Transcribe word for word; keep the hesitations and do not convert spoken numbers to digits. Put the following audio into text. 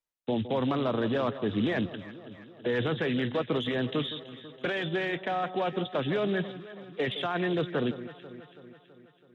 conforman la red de abastecimiento. De esas seis mil cuatrocientos, tres de cada cuatro estaciones están en los territorios